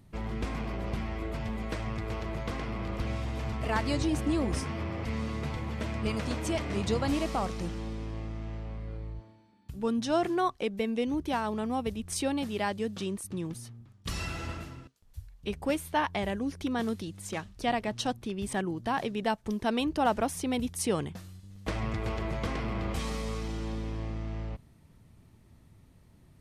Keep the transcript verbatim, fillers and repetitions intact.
Radio Jeans News. Le notizie dei giovani reporter. Buongiorno e benvenuti a una nuova edizione di Radio Jeans News. E questa era l'ultima notizia. Chiara Cacciotti vi saluta e vi dà appuntamento alla prossima edizione.